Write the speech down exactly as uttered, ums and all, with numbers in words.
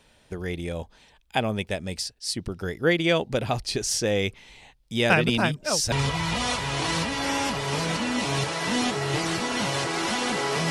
the radio. I don't think that makes super great radio, but I'll just say, yeah. Time that he time. Needs, oh.